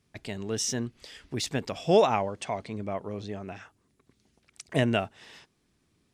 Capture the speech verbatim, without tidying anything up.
and listen. We spent the whole hour talking about Rosie on the and the